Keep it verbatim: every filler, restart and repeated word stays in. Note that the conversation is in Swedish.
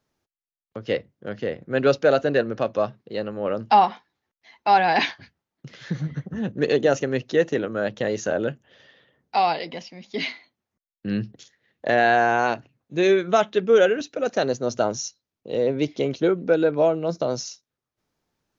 Okej, okay, okej. Okay. Men du har spelat en del med pappa genom åren? Ja, ja det har jag. Ganska mycket till och med, kan jag gissa, eller? Ja, det är ganska mycket. Mm. Eh, du, vart började du spela tennis någonstans? Eh, vilken klubb eller var någonstans?